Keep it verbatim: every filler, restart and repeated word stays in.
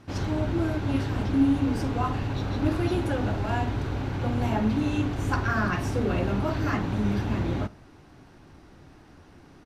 ชอบมากเลยค่ะที่นี่รู้สึกว่าไม่ค่อยได้เจอแบบว่าโรงแรมที่สะอาดสวยแล้วก็หาดดีขนาดนี้